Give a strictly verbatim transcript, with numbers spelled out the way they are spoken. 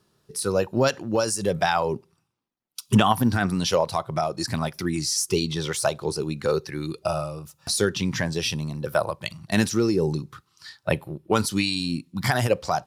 So like, what was it about, you know, oftentimes on the show, I'll talk about these kind of like three stages or cycles that we go through of searching, transitioning, and developing. And it's really a loop. Like once we, we kind of hit a plateau